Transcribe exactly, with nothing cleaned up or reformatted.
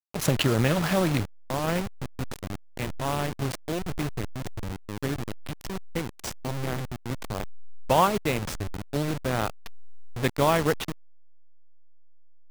Thank you, Emil. How are you? I and I was all the weekend intense on the by dancing, all about the Guy Ritchie